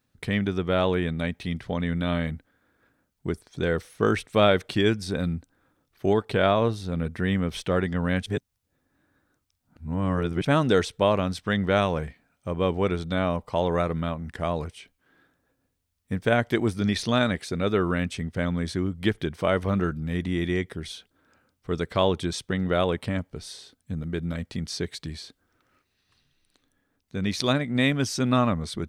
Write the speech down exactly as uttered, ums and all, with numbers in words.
came to the Valley in nineteen twenty-nine with their first five kids and four cows and a dream of starting a ranch. Well, they found their spot on Spring Valley above what is now Colorado Mountain College. In fact, it was the Nislaniks and other ranching families who gifted five hundred eighty-eight acres for the college's Spring Valley campus in the mid nineteen sixties. The Nislanik name is synonymous with